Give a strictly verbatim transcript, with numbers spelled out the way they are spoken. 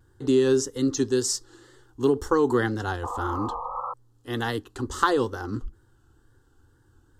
ideas into this little program that I have found, and I compile them.